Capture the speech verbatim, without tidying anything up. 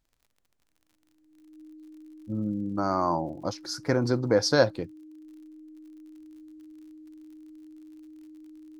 Não. Acho que você querendo dizer do Berserker.